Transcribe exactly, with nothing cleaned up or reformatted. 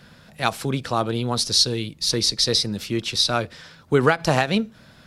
our footy club and he wants to see see success in the future. So we're rapt to have him.